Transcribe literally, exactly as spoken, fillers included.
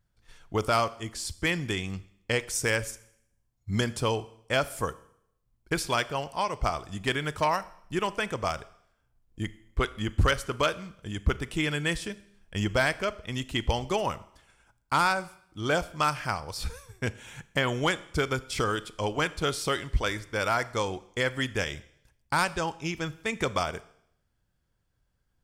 without expending excess mental effort. It's like on autopilot. You get in the car, you don't think about it. You put, you press the button, or you put the key in ignition, and you back up, and you keep on going. I've left my house and went to the church or went to a certain place that I go every day. I don't even think about it.